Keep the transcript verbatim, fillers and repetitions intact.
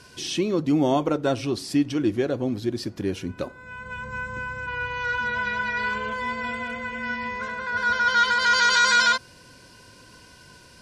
Trechinho de uma obra da Jocy de Oliveira. Vamos ver esse trecho então.